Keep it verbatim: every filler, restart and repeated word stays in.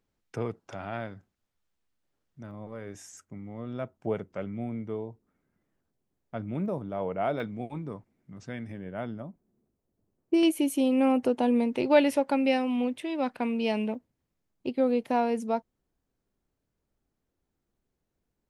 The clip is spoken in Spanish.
Total. No, es como la puerta al mundo, al mundo laboral, al mundo, no sé, en general, ¿no? Sí, sí, sí, no, totalmente. Igual eso ha cambiado mucho y va cambiando. Y creo que cada vez va